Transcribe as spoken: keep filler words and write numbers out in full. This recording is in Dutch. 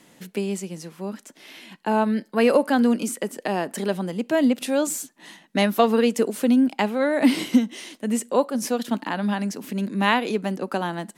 bezig enzovoort. Um, wat je ook kan doen, is het uh, trillen van de lippen, lip trills. Mijn favoriete oefening ever. Dat is ook een soort van ademhalingsoefening, maar je bent ook al aan het